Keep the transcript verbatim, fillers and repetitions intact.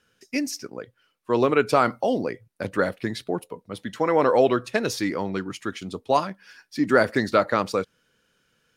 instantly for a limited time only at DraftKings Sportsbook. Must be twenty-one or older. Tennessee only. Restrictions apply. See DraftKings.com slash